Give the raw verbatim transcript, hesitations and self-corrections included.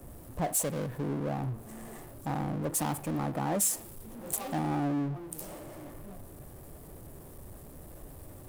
pet sitter who uh, uh, looks after my guys. Um,